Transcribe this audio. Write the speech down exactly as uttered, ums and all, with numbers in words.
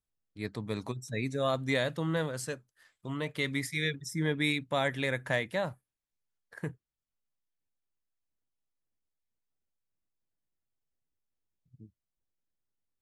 ये तो बिल्कुल सही जवाब दिया है तुमने। वैसे तुमने केबीसी वेबीसी में भी पार्ट ले रखा है क्या?